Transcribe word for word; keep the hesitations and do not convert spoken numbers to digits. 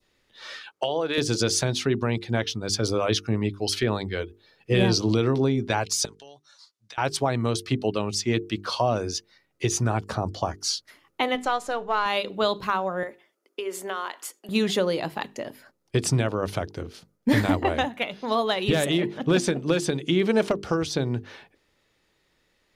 All it is is a sensory brain connection that says that ice cream equals feeling good. It yeah. is literally that simple. That's why most people don't see it, because it's not complex. And it's also why willpower is not usually effective. It's never effective in that way. Okay, we'll let you yeah, say e- listen, listen, even if a person